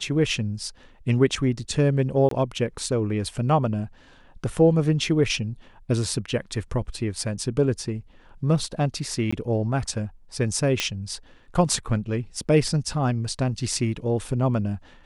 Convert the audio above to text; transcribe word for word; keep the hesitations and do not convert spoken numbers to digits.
intuitions, in which we determine all objects solely as phenomena, the form of intuition, as a subjective property of sensibility, must antecede all matter, sensations. Consequently, space and time must antecede all phenomena,